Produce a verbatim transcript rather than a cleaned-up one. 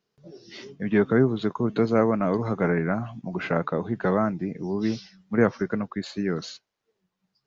Ibyo bikaba bivuze ko rutazabona uruhagararira mu gushaka uhiga abandi ububi muri Afurika no ku isi yose